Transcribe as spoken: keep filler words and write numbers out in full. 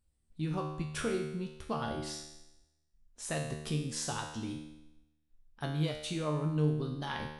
"You have betrayed me twice," said the king sadly, "and yet you are a noble knight.